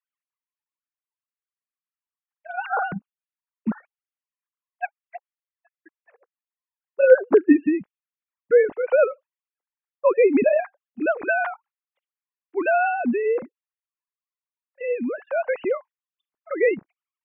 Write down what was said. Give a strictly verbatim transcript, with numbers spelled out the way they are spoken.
Sí, sí. Perfecto. Ok, mira ya. Una, una. Una de... de nuestra región. Ok.